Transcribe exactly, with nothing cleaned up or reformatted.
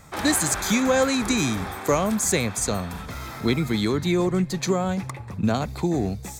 This is Q L E D from Samsung. Waiting for your deodorant to dry? Not cool.